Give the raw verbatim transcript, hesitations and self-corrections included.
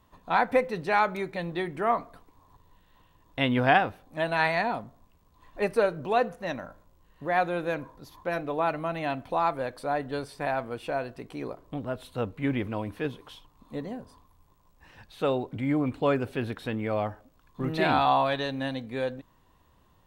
I picked a job you can do drunk. And you have. And I have. It's a blood thinner. Rather than spend a lot of money on Plavix, I just have a shot of tequila. Well, that's the beauty of knowing physics. It is. So do you employ the physics in your routine? No, it isn't any good.